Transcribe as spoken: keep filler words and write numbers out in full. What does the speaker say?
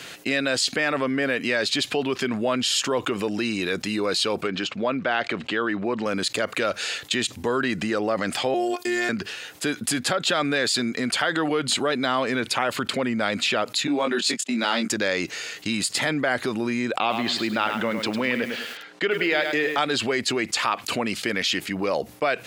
in a span of a minute. Yeah, it's just pulled within one stroke of the lead at the U S Open. Just one back of Gary Woodland as Koepka just birdied the eleventh hole. And to, to touch on this, in, in Tiger Woods right now in a tie for twenty-ninth, shot two under sixty-nine today. He's ten back of the lead, obviously not going to win. Going to be at, on his way to a top twenty finish, if you will. But